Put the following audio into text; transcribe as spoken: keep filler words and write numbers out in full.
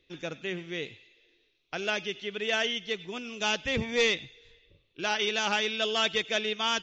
करते हुए, अल्लाह के किबरियाई के गुण गाते हुए, ला इलाहा इल्लल्लाह के कलिमात